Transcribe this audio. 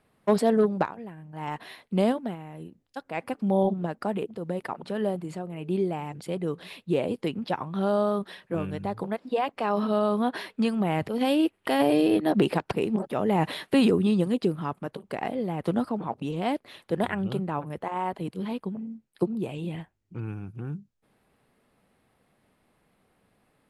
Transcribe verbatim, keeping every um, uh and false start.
Cô sẽ luôn bảo rằng là nếu mà tất cả các môn mà có điểm từ B cộng trở lên thì sau này đi làm sẽ được dễ tuyển chọn hơn, rồi người ta cũng đánh giá cao hơn á. Nhưng mà tôi thấy cái nó bị khập khiễng một chỗ là ví dụ như những cái trường hợp mà tôi kể là tụi nó không học gì hết, tụi nó ăn Ừ. trên đầu người ta, thì tôi thấy cũng cũng vậy à. Ừ.